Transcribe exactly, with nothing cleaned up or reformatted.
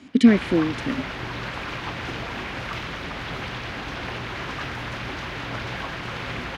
But I falter.